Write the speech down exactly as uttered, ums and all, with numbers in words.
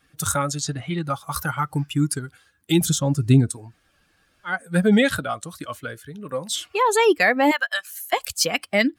te gaan, zit ze de hele dag achter haar computer interessante dingen te doen. Maar we hebben meer gedaan, toch, die aflevering, Laurence? Ja, zeker. We hebben een factcheck en